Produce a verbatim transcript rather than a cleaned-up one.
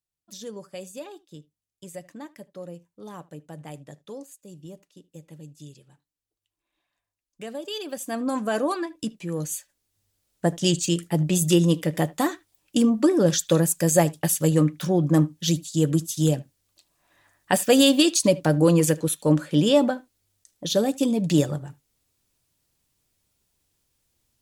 жил у хозяйки, из окна которой лапой подать до толстой ветки этого дерева. Говорили в основном ворона и пес. В отличие от бездельника кота, им было что рассказать о своем трудном житье-бытие, о своей вечной погоне за куском хлеба, желательно белого.